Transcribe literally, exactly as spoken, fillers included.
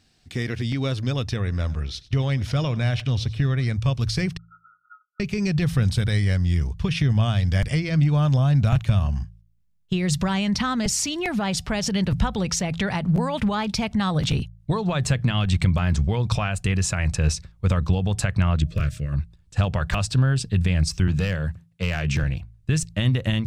cater to U S military members. Join fellow national security and public safety, making a difference at A M U. Push your mind at A M U online dot com. Here's Brian Thomas, Senior Vice President of Public Sector at Worldwide Technology. Worldwide Technology combines world-class data scientists with our global technology platform to help our customers advance through their A I journey. This end-to-end